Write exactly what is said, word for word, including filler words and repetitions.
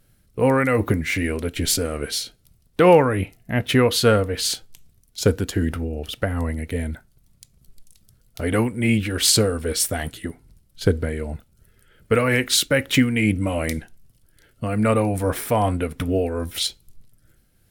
Thorin Oakenshield at your service. Dori, at your service, said the two dwarves, bowing again. I don't need your service, thank you, said Beorn, but I expect you need mine. I'm not over fond of dwarves.